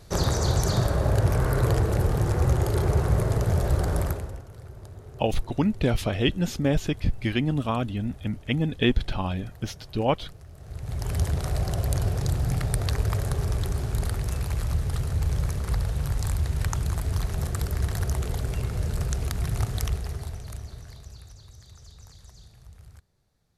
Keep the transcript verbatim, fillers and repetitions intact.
Aufgrund der verhältnismäßig geringen Radien im engen Elbtal ist dort